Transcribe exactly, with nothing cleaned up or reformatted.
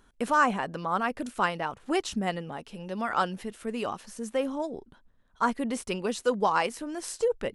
If I had them on, I could find out which men in my kingdom are unfit for the offices they hold. I could distinguish the wise from the stupid.